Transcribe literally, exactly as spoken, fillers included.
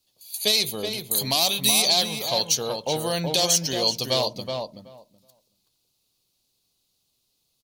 favored, favored commodity, commodity agriculture, agriculture over industrial, over industrial development. development.